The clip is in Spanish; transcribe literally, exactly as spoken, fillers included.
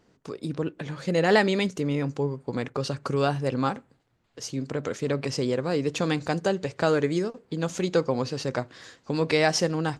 Pu- Y por lo general a mí me intimida un poco comer cosas crudas del mar. Siempre prefiero que se hierva. Y de hecho me encanta el pescado hervido y no frito como se hace acá. Como que hacen unas